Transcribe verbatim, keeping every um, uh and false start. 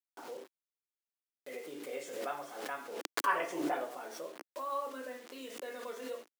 Es decir, que eso de vamos al campo ha resultado falso. ¡Oh, me mentiste, no he conseguido!